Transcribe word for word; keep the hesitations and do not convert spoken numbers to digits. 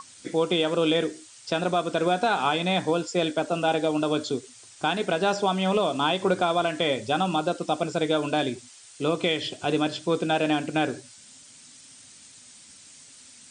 పోటీ ఎవరూ లేరు. చంద్రబాబు తరువాత ఆయనే హోల్సేల్ పెత్తందారిగా ఉండవచ్చు. కానీ ప్రజాస్వామ్యంలో నాయకుడు కావాలంటే జనం మద్దతు తప్పనిసరిగా ఉండాలి. లోకేష్ అది మర్చిపోతున్నారని అంటున్నారు.